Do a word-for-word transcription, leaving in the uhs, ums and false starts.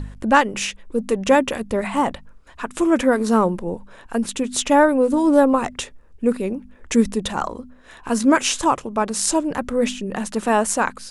The bench, with the judge at their head, had followed her example, and stood staring with all their might, looking, truth to tell, as much startled by the sudden apparition as the fair sex.